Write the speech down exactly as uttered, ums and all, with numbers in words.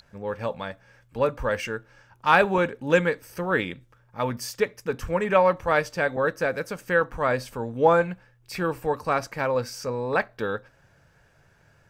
and Lord help my blood pressure, I would limit three. I would stick to the twenty dollar price tag where it's at. That's a fair price for one Tier four class catalyst selector.